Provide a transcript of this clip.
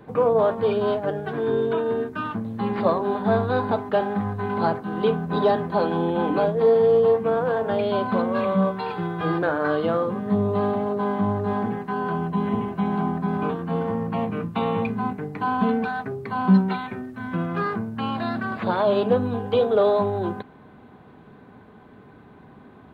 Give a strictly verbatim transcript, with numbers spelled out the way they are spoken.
có thể hắn song há cầnผัดลิบยันพังมามาในพอนายองสายน้ำเตียงลง